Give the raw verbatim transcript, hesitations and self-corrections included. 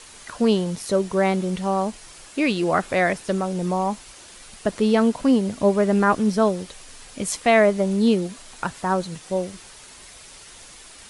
Queen, so grand and tall, here you are fairest among them all. But the young queen over the mountains old is fairer than you a thousandfold.